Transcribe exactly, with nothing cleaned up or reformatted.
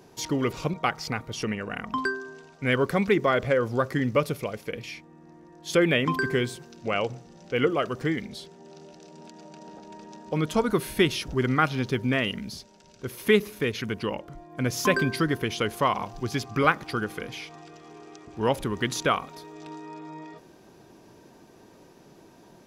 school of humpback snappers swimming around, and they were accompanied by a pair of raccoon butterfly fish, so named because, well, they look like raccoons. On the topic of fish with imaginative names, the fifth fish of the drop, and the second triggerfish so far, was this black triggerfish. We're off to a good start.